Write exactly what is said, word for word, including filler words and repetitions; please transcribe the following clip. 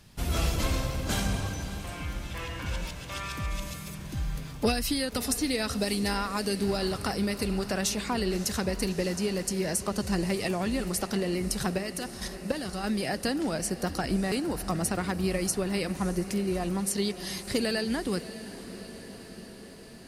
وفي تفاصيل أخبارنا، عدد القائمات المترشحة للانتخابات البلدية التي أسقطتها الهيئة العليا المستقلة للانتخابات بلغ مئة وستة قائمات، وفق ما صرح به رئيس الهيئة محمد التليلي المنصري خلال الندوة